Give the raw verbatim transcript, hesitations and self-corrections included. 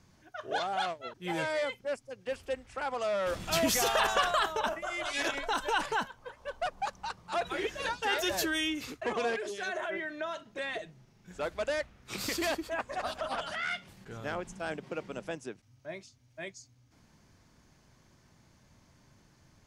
Wow. You I am just a distant traveler. Oh, God. Are you not That's dead? a tree. I don't understand how you're not dead. Suck my dick. Now it's time to put up an offensive. Thanks. Thanks.